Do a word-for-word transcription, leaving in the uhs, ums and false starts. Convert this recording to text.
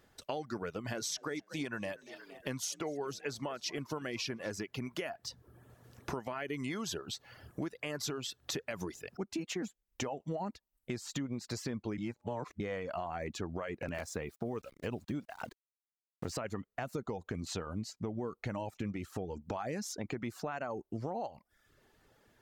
algorithm has scraped the internet and stores as much information as it can get, providing users with answers to everything. What teachers don't want is students to simply use A I to write an essay for them. It'll do that. Aside from ethical concerns, the work can often be full of bias and can be flat out wrong.